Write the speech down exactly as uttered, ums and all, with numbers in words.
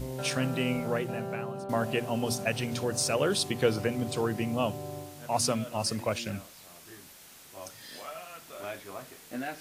trending right in that balanced market, almost edging towards sellers because of inventory being low? Awesome, awesome question. Glad you like it. And that's